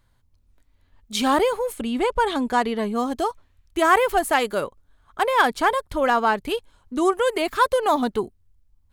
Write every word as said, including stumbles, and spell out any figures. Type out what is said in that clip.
જ્યારે હું ફ્રીવે પર હંકારી રહ્યો હતો ત્યારે ફસાઈ ગયો અને અચાનક થોડાં વારથી દૂરનું દેખાતું નહોતું.